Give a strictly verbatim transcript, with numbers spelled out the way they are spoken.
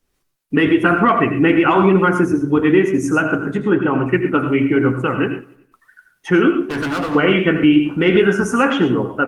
Maybe it's anthropic. Maybe our universe is what it is. We select a particular geometry because we're here to observe it. Two, there's another way you can be, maybe there's a selection rule that